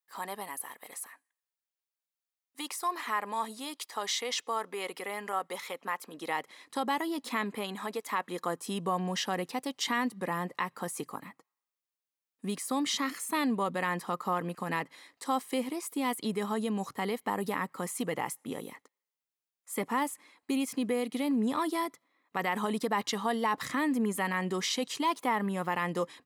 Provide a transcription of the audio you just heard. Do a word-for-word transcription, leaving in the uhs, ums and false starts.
کانه به نظر برسن. ویکسوم هر ماه یک تا شش بار برگرن را به خدمت می‌گیرد تا برای کمپین‌های تبلیغاتی با مشارکت چند برند عکاسی کند. ویکسوم شخصاً با برندها کار می‌کند تا فهرستی از ایده‌های مختلف برای عکاسی به دست بیاید. سپس بریتنی برگرن می‌آید و در حالی که بچه‌ها لبخند می‌زنند و شکلک در می‌آورند و